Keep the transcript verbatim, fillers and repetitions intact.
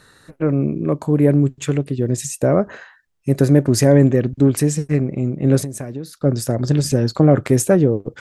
pero no cubrían mucho lo que yo necesitaba. Entonces me puse a vender dulces en, en, en los ensayos, cuando estábamos en los ensayos con la orquesta, yo